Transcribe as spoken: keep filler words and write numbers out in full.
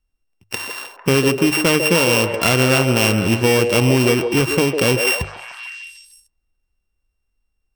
Roedd y bwyslais ef ar yr angen i fod â mwy o ilchogaeth.